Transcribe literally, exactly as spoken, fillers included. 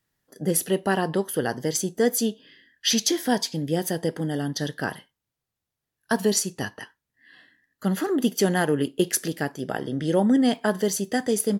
despre paradoxul adversității și ce faci când viața te pune la încercare. Adversitatea. Conform dicționarului explicativ al limbii române, adversitatea este